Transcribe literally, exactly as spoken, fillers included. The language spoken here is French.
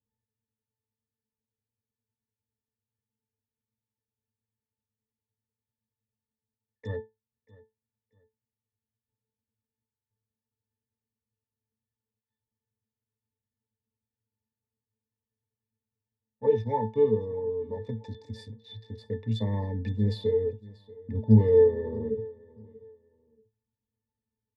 Ouais, ouais, je vois un peu, heu, bah, en fait, t t ce ce serait plus un business, heu, du coup, heu